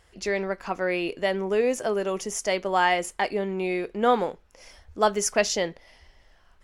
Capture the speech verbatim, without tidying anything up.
during recovery, then lose a little to stabilize at your new normal? Love this question.